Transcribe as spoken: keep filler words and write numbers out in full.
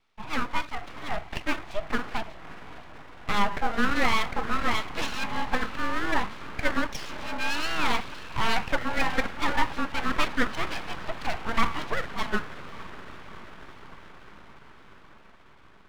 Et en fait, surtout le pratique, en fait. Euh, comment, euh, comment euh, créer des infos, comment cuisiner, euh, comment avoir son parental, enfin, tu vois, des trucs qu'on n'a pas fait vraiment.